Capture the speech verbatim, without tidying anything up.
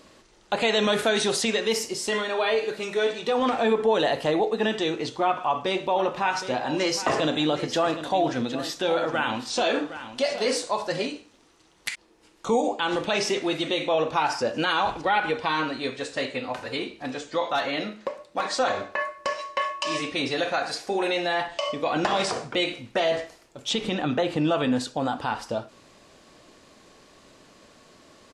Okay then mofos, you'll see that this is simmering away, looking good. You don't want to overboil it, okay? What we're going to do is grab our big bowl of pasta, and this is going to be like a giant cauldron. We're going to stir it around. So, get this off the heat. Cool, and replace it with your big bowl of pasta. Now, grab your pan that you've just taken off the heat and just drop that in, like so. Easy peasy. Look at that, just falling in there. You've got a nice big bed of chicken and bacon lovingness on that pasta.